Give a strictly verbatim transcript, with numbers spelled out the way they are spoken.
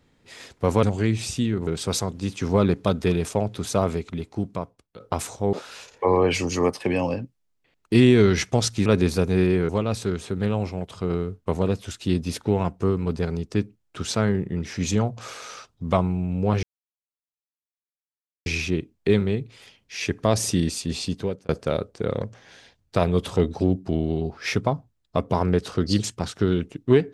Bah voilà, ils ont réussi euh, soixante-dix, tu vois, les pattes d'éléphant, tout ça avec les coupes ap- afro. Ouais, ouais, je, je vois très bien, ouais. Et euh, je pense qu'il y a des années, euh, voilà, ce, ce mélange entre, euh, bah voilà, tout ce qui est discours, un peu modernité, tout ça, une, une fusion. Bah moi, j'ai aimé. Je sais pas si, si, si toi, t'as, t'as, t'as, t'as un autre groupe ou, je sais pas, à part Maître Gims, parce que, tu- oui.